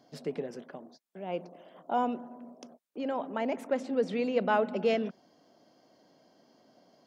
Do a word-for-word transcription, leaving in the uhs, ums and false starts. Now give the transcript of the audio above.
just take it as it comes. Right. Um, you know, my next question was really about, again,